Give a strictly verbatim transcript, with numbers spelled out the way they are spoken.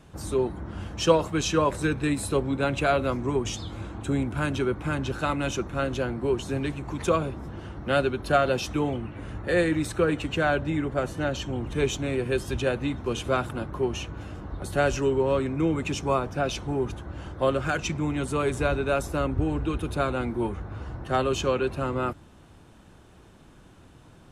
صبح شاخ به شاخ ضد ایستا بودن کردم رشد. تو این پنجه به پنجه خم نشد پنج انگشت. زندگی کوتاهه نده به تلش دوم. ای ریسکایی که کردی رو پس نشمور. تشنه حس جدید باش وقت نکش. از تجربه های نو بکش با آتش هرد. حالا هرچی دنیا زای زده دستم برد. دو تا تلنگر تلاش آره تمام